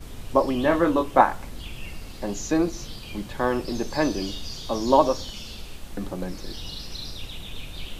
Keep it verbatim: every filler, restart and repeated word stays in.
But we never look back, and since we turned independent, a lot of implemented.